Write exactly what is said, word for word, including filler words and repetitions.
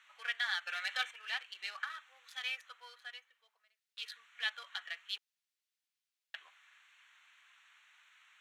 no ocurre nada, pero me meto al celular y veo, ah, puedo usar esto, puedo usar esto y puedo comer esto. Y es un plato atractivo.